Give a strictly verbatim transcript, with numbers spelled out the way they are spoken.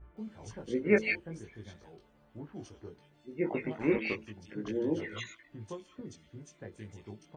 空调测试三个摄像头，无处可遁。警方就已经在监控中发